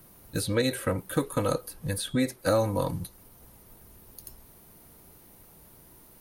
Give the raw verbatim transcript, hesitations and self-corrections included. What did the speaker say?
is made from coconut and sweet almond.